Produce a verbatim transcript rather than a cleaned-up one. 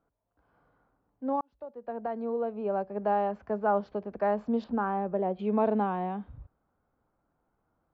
Ну а что ты тогда не уловила, когда я сказал, что ты такая смешная, блядь, юморная?